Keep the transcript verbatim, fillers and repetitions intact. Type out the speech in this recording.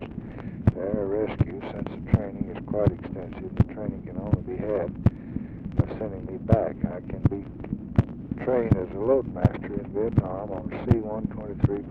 Pararescue, since the training is quite extensive, the training can only be had by sending me back. I can be trained as a loadmaster in Vietnam on C one twenty-three